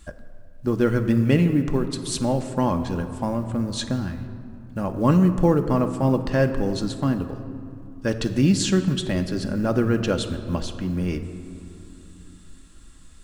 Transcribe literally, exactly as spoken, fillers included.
Though there have been many reports of small frogs that have fallen from the sky, not one report upon a fall of tadpoles is findable. That to these circumstances another adjustment must be made.